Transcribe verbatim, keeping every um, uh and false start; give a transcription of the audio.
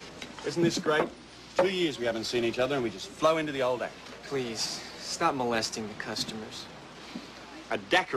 Isn't this great? Two years we haven't seen each other and we just flow into the old act. Please, stop molesting the customers. A daiquiri.